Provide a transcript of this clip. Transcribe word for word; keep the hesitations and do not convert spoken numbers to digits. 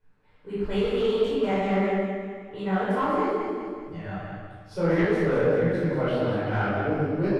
We played the game together. You know, it's all good. Yeah. So here's the here's the question I have with with